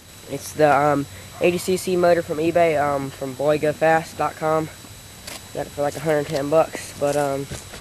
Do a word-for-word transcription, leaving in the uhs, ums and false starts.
It's the um, eighty C C motor from eBay, um, from boy go fast dot com. Got it for like a hundred and ten bucks, but um,